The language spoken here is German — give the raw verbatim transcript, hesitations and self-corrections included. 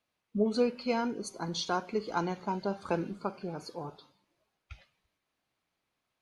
Muselkern ist ein staatlich anerkannter Fremdenverkehrsort.